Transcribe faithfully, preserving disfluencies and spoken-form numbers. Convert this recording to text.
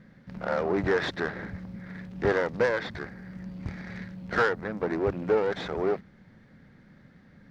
Uh, we just uh, did our best to curb him, but he wouldn't do it, so we'll